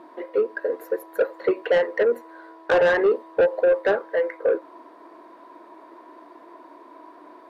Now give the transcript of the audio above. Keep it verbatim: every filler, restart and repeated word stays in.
The city consists of three cantons, Arani, Okota and Kol.